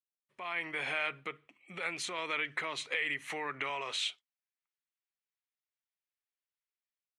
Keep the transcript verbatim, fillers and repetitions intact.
buying the hat, but then saw that it cost eighty-four dollars.